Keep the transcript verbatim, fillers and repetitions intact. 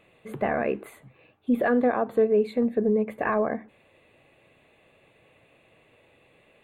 steroids. He's under observation for the next hour.